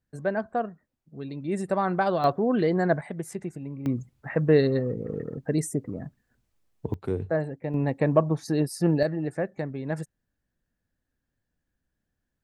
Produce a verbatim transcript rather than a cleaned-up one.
اسباني اكتر. والانجليزي طبعا بعده على طول، لان انا بحب السيتي في الانجليزي، بحب آه، فريق السيتي يعني. اوكي. كان كان برضه السيزون اللي قبل اللي فات كان بينافس